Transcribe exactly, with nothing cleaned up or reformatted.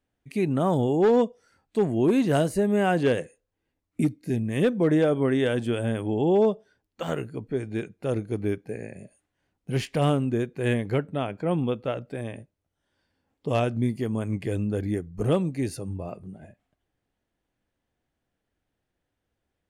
کہ نہ ہو تو وہی جھانسے میں آ جائے. اتنے بڑھیا بڑھیا جو ہیں وہ ترک پہ دے, ترک دیتے ہیں, درشٹان دیتے ہیں, گھٹنا کرم بتاتے ہیں. تو آدمی کے من کے اندر یہ بھرم کی سمبھاونا ہے.